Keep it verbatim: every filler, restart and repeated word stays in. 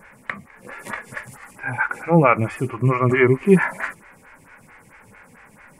Так, ну ладно, все, тут нужно две руки.